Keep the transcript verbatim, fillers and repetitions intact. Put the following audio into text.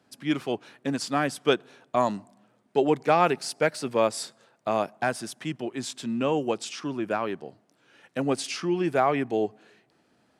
It's beautiful and it's nice, but um, but what God expects of us uh, as His people is to know what's truly valuable. And what's truly valuable